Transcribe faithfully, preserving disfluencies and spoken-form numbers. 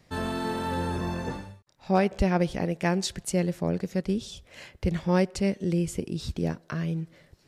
Heute habe ich eine ganz spezielle Folge für dich, denn heute lese ich dir ein